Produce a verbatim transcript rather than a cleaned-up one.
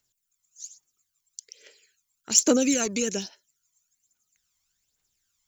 Останови обеда